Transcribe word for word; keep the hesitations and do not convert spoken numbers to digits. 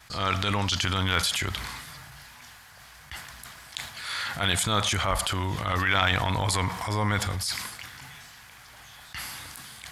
uh, the longitude and latitude. And if not, you have to uh, rely on other, other methods.